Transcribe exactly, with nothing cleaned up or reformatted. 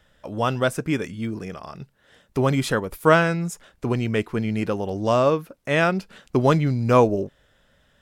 One recipe that you lean on. The one you share with friends, the one you make when you need a little love, and the one you know will